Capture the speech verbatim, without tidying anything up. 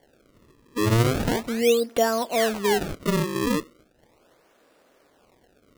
Have you done all this?